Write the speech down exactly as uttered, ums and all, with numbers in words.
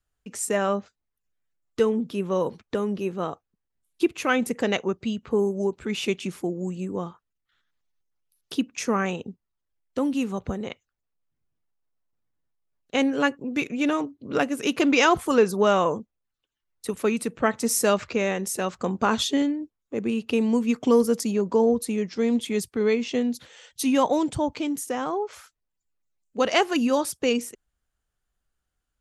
self, don't give up. Don't give up. Keep trying to connect with people who appreciate you for who you are. Keep trying. Don't give up on it. And like, you know, like it can be helpful as well to for you to practice self-care and self-compassion. Maybe it can move you closer to your goal, to your dream, to your aspirations, to your own talking self. Whatever your space is.